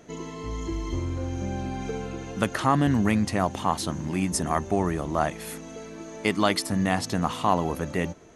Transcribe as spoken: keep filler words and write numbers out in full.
The common ringtail possum leads an arboreal life. It likes to nest in the hollow of a dead